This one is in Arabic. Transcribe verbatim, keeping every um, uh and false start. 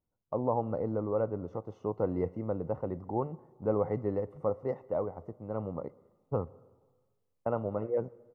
اللهم الا الولد اللي شاط الشوطه اليتيمه اللي دخلت جون، ده الوحيد اللي فرحت قوي، حسيت ان انا مميز. انا مميز